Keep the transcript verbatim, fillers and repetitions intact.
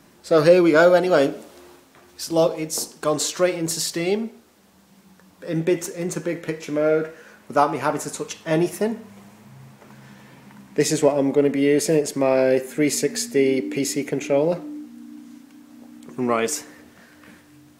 So here we go. Anyway, it's lo it's gone straight into Steam, in big, into big picture mode, without me having to touch anything. This is what I'm going to be using. It's my three sixty P C controller. Right.